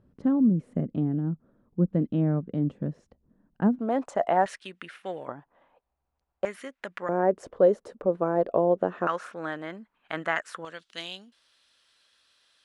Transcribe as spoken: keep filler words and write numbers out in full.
"Tell me," said Anna, with an air of interest. "I've meant to ask you before. Is it the bride's place to provide all the house linen and that sort of thing?"